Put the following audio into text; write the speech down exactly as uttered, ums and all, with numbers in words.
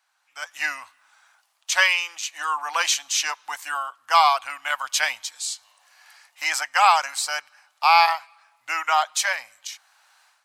that you change your relationship with your God who never changes. He is a God who said, I do not change.